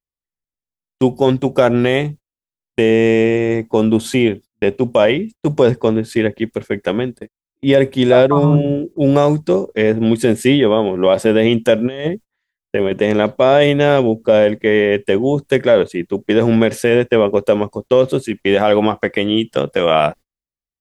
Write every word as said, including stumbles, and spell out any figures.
Tú con tu carnet de conducir de tu país, tú puedes conducir aquí perfectamente. Y alquilar Ah, un, un auto es muy sencillo, vamos, lo haces desde internet, te metes en la página, buscas el que te guste. Claro, si tú pides un Mercedes te va a costar más costoso, si pides algo más pequeñito te va,